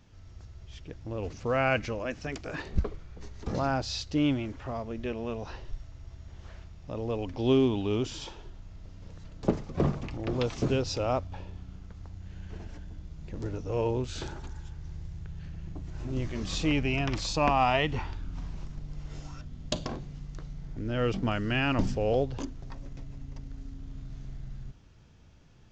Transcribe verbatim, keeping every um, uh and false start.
It's getting a little fragile. I think the last steaming probably did a little, let a little glue loose. We'll lift this up, get rid of those. And you can see the inside. And there's my manifold.